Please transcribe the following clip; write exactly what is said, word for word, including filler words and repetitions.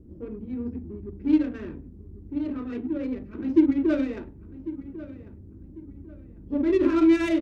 คนที่รู้สึกดีคือพี่ต่างหากพี่ทำอะไรที่ตัวเองอยากทำในชีวิตเลยอ่ะในชีวิตเลยอ่ะในชีวิตเลยอ่ะผมไม่ได้ทำไง